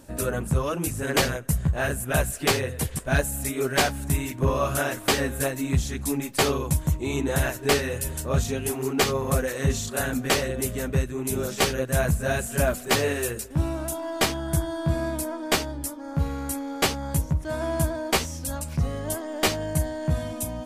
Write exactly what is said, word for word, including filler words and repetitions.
دورم زور میزنم از بس که بستی و رفتی با حرف زدی و شکونی تو این عهده عاشقیمونو آره عشقم بر میگم بدونی عاشقت از دست رفته.